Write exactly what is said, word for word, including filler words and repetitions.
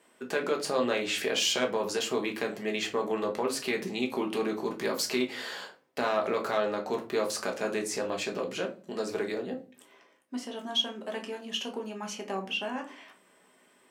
Tego co najświeższe, bo w zeszły weekend mieliśmy ogólnopolskie Dni Kultury Kurpiowskiej. Ta lokalna kurpiowska tradycja ma się dobrze u nas w regionie? Myślę, że w naszym regionie szczególnie ma się dobrze.